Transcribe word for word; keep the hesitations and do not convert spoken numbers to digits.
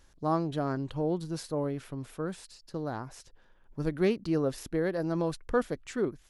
Long John told the story from first to last, with a great deal of spirit and the most perfect truth.